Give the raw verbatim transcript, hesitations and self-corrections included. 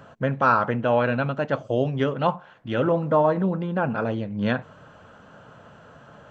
เป็นป่าเป็นดอยแล้วนะมันก็จะโค้งเยอะเนาะเดี๋ยวลงดอยนู่นนี่นั่นอะไรอย่างเงี้ย